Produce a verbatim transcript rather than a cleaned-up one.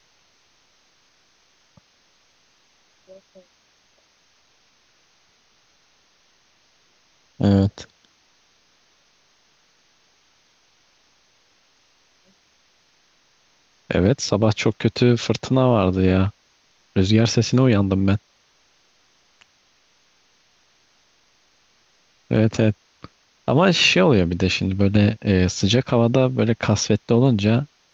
Evet. Evet, sabah çok kötü fırtına vardı ya. Rüzgar sesine uyandım ben. Evet, evet. Ama şey oluyor bir de şimdi böyle e, sıcak havada böyle kasvetli olunca